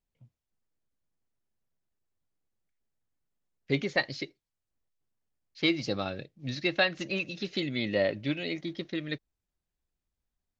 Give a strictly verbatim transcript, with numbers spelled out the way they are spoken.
Peki sen şey, şey diyeceğim abi. Müzik Efendisi'nin ilk iki filmiyle, Dune'un ilk iki filmiyle